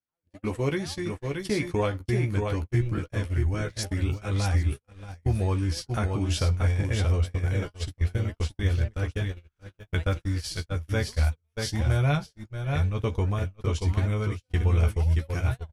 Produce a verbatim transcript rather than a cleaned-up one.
κυκλοφορήσει και η Crackbeat με το People Everywhere Still Alive που μόλις ακούσαμε εδώ στον αέρα του City εφ εμ είκοσι τρία λεπτάκια μετά τις δέκα σήμερα, ενώ το κομμάτι το συγκεκριμένο δεν έχει και πολλά φωνικά.